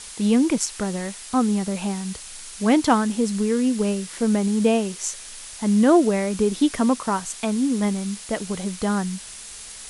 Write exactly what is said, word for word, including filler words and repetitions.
The youngest brother, on the other hand, went on his weary way for many days, and nowhere did he come across any linen that would have done.